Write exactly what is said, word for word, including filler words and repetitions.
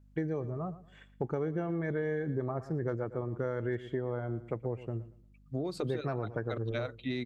जो होता है ना, वो कभी कभी मेरे दिमाग से निकल जाता है, उनका रेशियो एंड प्रपोर्शन वो सबसे देखना ज्यादा पड़ता मैटर है कभी करता है यार कभी। कि